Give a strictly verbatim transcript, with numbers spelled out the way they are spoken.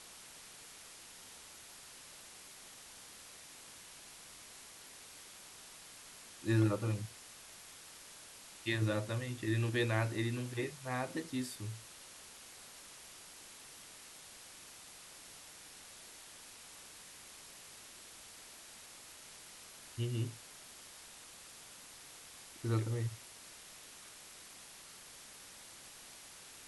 Exatamente. Exatamente. Ele não vê nada, ele não vê nada disso. Uhum. Exatamente.